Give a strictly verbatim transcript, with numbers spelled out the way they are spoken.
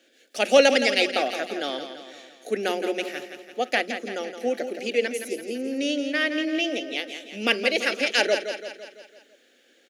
ขอโทษแล้วมันยังไงต่อคะคุณน้องคุณน้องรู้ไหมคะว่าการที่คุณน้องพูดกับคุณพี่ด้วยน้ำเสียงนิ่งๆหน้านิ่งๆอย่างเงี้ยมันไม่ได้ทำให้อารมณ์